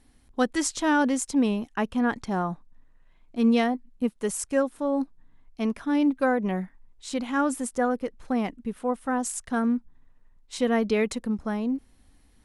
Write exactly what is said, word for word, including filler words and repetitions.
What this child is to me, I cannot tell. And yet, if the skillful and kind gardener should house this delicate plant before frosts come, should I dare to complain?